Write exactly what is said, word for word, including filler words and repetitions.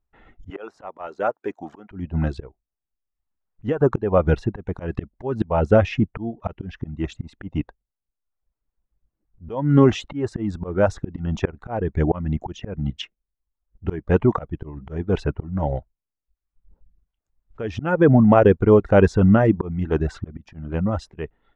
El s-a bazat pe cuvântul lui Dumnezeu. Iată câteva versete pe care te poți baza și tu atunci când ești ispitit. Domnul știe să izbăvească din încercare pe oamenii cucernici. doi Petru, capitolul doi, versetul nouă. Căci n-avem un mare preot care să n-aibă milă de slăbiciunile noastre,